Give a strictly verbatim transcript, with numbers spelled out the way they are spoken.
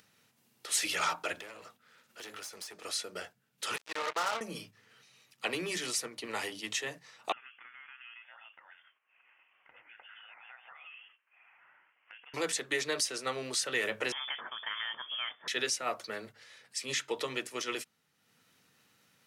To si dělá prdel. A řekl jsem si pro sebe, to není normální. A nemířil jsem tím na hejdiče a v tomhle předběžném seznamu museli reprezentovat šedesát men, z níž potom vytvořili